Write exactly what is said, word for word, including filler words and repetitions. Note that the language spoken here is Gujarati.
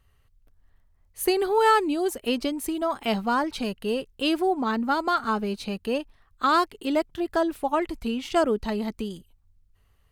સિન્હુઆ ન્યૂઝ એજન્સીનો અહેવાલ છે કે એવું માનવામાં આવે છે કે આગ ઇલેક્ટ્રિકલ ફોલ્ટથી શરૂ થઈ હતી.